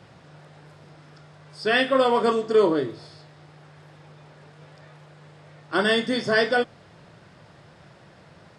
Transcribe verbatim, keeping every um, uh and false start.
સેંકડો વખત ઉતર્યો હોઈશ અને અહીંથી સાયકલ